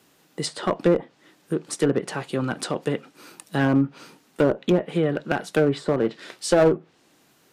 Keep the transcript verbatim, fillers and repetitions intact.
this top bit. Oops, still a bit tacky on that top bit, um, but yeah, here that's very solid. So